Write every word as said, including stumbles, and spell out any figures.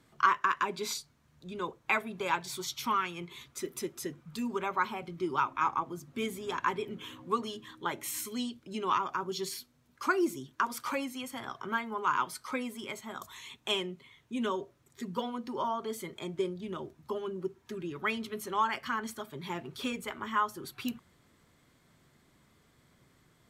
I, I, I just, you know, every day I just was trying to, to, to do whatever I had to do. I, I, I was busy. I, I didn't really like sleep. You know, I, I was just crazy. I was crazy as hell. I'm not even gonna lie. I was crazy as hell. And, you know, through going through all this and, and then, you know, going with through the arrangements and all that kind of stuff and having kids at my house, there was people